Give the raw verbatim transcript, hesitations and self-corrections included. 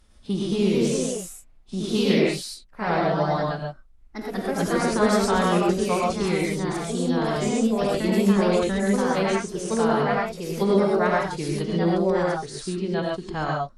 He hears. He hears, cried Wanda. And for the first time we saw tears in his keen eyes, but in his voice turned his face to the sky, full of gratitude that no words were sweet enough to tell.